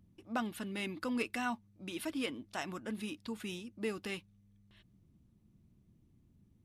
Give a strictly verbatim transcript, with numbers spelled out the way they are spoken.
bằng phần mềm công nghệ cao bị phát hiện tại một đơn vị thu phí bê o tê.